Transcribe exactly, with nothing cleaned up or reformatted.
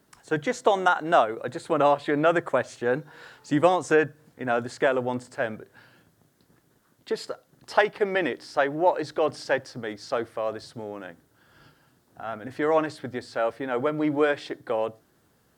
So just on that note, I just want to ask you another question. So you've answered, you know, the scale of one to ten, but just take a minute to say, what has God said to me so far this morning? Um, and if you're honest with yourself, you know, when we worship God,